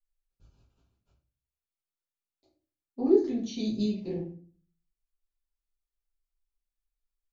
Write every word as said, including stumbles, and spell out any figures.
выключи игры